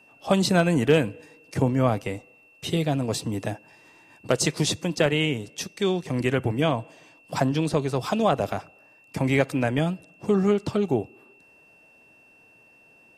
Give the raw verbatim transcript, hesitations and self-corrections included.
헌신하는 일은 교묘하게 피해가는 것입니다. 마치 구십 분짜리 축구 경기를 보며 관중석에서 환호하다가 경기가 끝나면 훌훌 털고